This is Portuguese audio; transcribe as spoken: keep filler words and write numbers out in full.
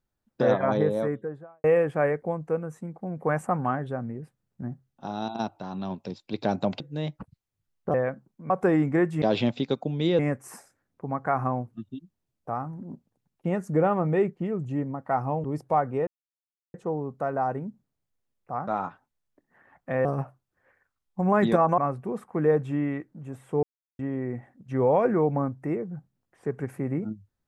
É, Não, a é. receita já é, já é contando assim com, com essa margem já mesmo, né? Ah, tá, não, tá explicado. Então, porque, né? É, nota aí, A gente fica com medo. ingredientes para o macarrão, Uhum. tá? quinhentos gramas, meio quilo de macarrão do espaguete ou talharim, tá? Tá. É, vamos lá E então, eu- anota umas duas colheres de, de sopa de, de óleo ou manteiga, que você preferir,